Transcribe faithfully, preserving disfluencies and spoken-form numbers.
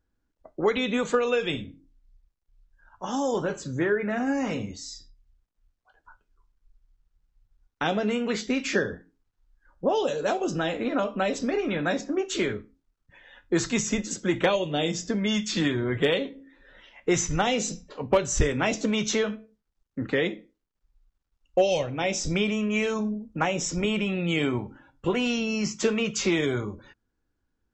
What do you do for a living? Oh, that's very nice. What about you? I'm an English teacher. Well, that was nice, you know, nice meeting you. Nice to meet you. Eu esqueci de explicar o nice to meet you, ok? Esse nice pode ser nice to meet you, ok? Or nice meeting you, nice meeting you, pleased to meet you.